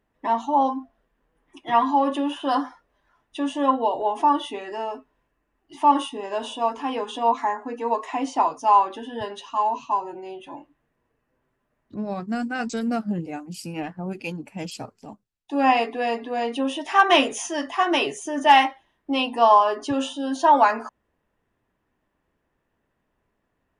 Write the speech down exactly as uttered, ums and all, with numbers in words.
然后然后就是就是我我放学的放学的时候，他有时候还会给我开小灶，就是人超好的那种。哇，那那真的很良心哎，还会给你开小灶。对对对，就是他每次他每次在那个就是上完课